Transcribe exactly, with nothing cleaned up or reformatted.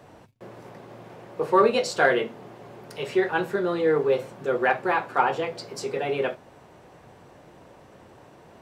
Before we get started, if you're unfamiliar with the RepRap project, it's a good idea to